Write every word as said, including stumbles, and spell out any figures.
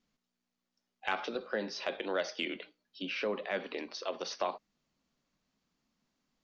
After the prince had been rescued, he showed evidence of the stock.